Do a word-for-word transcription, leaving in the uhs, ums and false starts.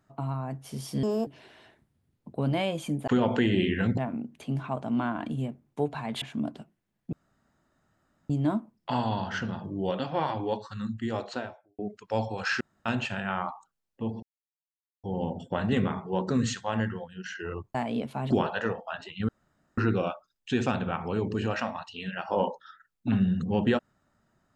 啊，其实国内现在不要被人嗯挺好的嘛，也不排斥什么的。你呢？啊，是吧？我的话，我可能比较在乎，包括是安全呀，包括环境吧。我更喜欢这种就是在也发生。管的这种环境，因为不是个罪犯，对吧？我又不需要上法庭，然后，嗯，我比较